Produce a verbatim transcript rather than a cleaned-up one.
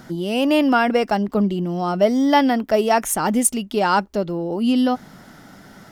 ಏನೇನ್ ಮಾಡ್ಬೇಕ್ ಅನ್ಕೊಂಡಿನೋ ಅವೆಲ್ಲಾ ನನ್ ಕೈಯಾಗ್ ಸಾಧಸ್ಲಿಕ್ಕಿ ಆಗ್ತದೋ ಇಲ್ಲೋ.